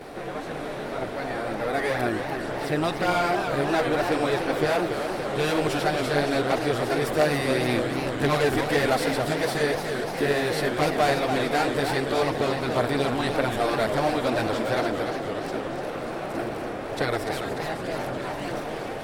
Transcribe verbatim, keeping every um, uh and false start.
La verdad que se nota una vibración muy especial. Yo llevo muchos años en el Partido Socialista y tengo que decir que la sensación que se, que se palpa en los militantes y en todos los pueblos del partido es muy esperanzadora. Estamos muy contentos, sinceramente. Muchas gracias.